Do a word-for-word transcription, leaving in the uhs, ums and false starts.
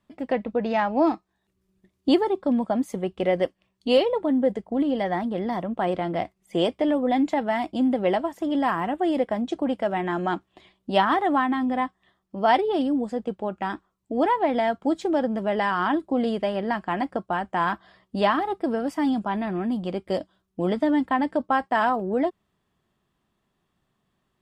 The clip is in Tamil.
கட்டுப்படியாவும். இவருக்கு முகம் சிவிக்கிறது. ஏழு ஒன்பது கூலியில தான் எல்லாரும் பாயிறாங்க. சேத்துல உழன்றவன் இந்த விலைவாசியில அறவயிறு கஞ்சி குடிக்க வேணாமா? யாரு வானாங்கிறா? வரியையும் உசத்தி போட்டான். உரவேலை, பூச்சி மருந்து வேலை, ஆள் கூலி இதையெல்லாம் கணக்கு பார்த்தா யாருக்கு விவசாயம் பண்ணணும்னு இருக்கு. உழுதவன் கணக்கு பார்த்தா உல